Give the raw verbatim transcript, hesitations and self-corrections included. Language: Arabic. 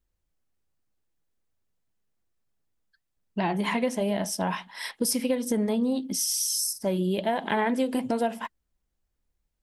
لا، دي حاجة سيئة الصراحة. بصي، فكرة الناني سيئة. أنا عندي وجهة نظر في